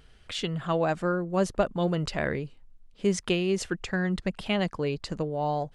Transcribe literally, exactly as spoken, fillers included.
Action, however, was but momentary. His gaze returned mechanically to the wall.